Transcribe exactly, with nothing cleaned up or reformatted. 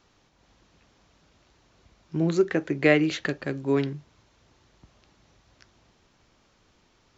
музыка ты горишь как огонь